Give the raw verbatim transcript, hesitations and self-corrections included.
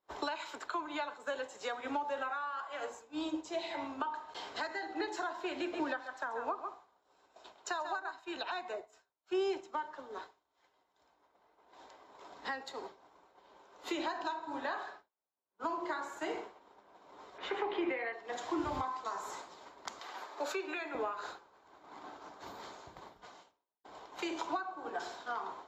الله يحفظكم ليا الغزالات ديالي، موديل رائع زوين تيحمق. هذا البنات راه فيه لي كولر حتى هو حتى هو راه فيه العدد فيه تبارك الله. هانتوما فيه هاد لا كولر بلون كاسي، شوفوا كي داير البنات كله ماطلاس، وفيه لو نوار، فيه ثلاث كولر. ها